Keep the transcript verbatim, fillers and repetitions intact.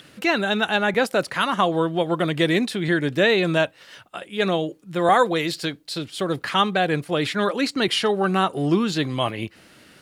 Again, and and I guess that's kind of how we're what we're going to get into here today, in that, uh, you know, there are ways to to sort of combat inflation, or at least make sure we're not losing money